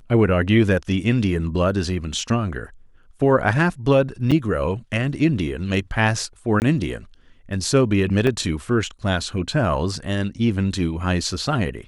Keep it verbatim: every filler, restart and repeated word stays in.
I would argue that the Indian blood is even stronger, for a half-blood Negro and Indian may pass for an Indian, and so be admitted to first-class hotels and even to high society.